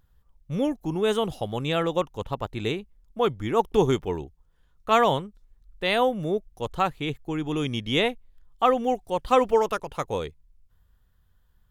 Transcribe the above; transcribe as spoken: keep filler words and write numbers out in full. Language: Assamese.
মোৰ কোনো এজন সমনীয়াৰ লগত কথা পাতিলেই মই বিৰক্ত হৈ পৰোঁ কাৰণ তেওঁ মোক কথা শেষ কৰিবলৈ নিদিয়ে আৰু মোৰ কথাৰ ওপৰতে কথা কয়।